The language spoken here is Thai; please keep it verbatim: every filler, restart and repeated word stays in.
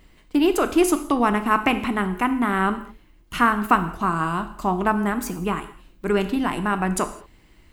ทีนี้จุดที่สุดตัวนะคะเป็นผนังกั้นน้ำทางฝั่งขวาของลำน้ำเสียวใหญ่บริเวณที่ไหลมาบรรจบ